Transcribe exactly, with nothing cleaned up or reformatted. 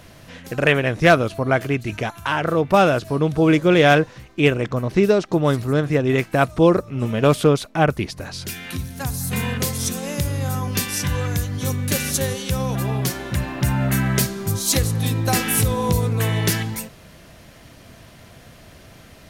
reverenciados por la crítica, arropadas por un público leal y reconocidos como influencia directa por numerosos artistas. Quizás solo sea un sueño, qué sé yo, si estoy tan solo.